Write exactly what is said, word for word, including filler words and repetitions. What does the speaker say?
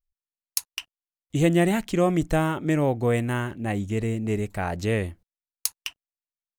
Ihenya rĩa kilomita mĩrongo ĩna na igĩrĩ nĩ rĩkanje.